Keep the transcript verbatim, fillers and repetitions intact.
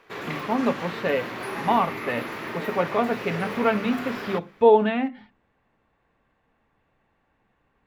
in fondo fosse morte, fosse qualcosa che naturalmente si oppone